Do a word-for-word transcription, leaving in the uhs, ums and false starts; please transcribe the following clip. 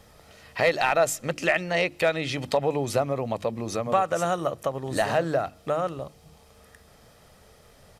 هاي الاعراس مثل عندنا هيك كانوا يجيبوا طبل وزمر وما طبل وزمر بعد لهلا الطبل والزمر لهلا لهلا